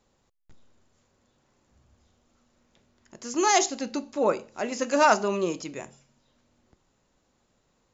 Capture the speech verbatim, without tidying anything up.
а ты знаешь что ты тупой алиса гораздо умнее тебя